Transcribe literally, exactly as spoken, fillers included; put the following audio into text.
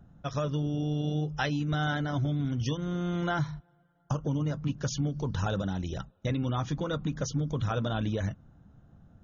अखज़ू अयमानहुम जुन्नह, और उन्होंने अपनी कसमों को ढाल बना लिया, यानी मुनाफिकों ने अपनी कसमों को ढाल बना लिया है।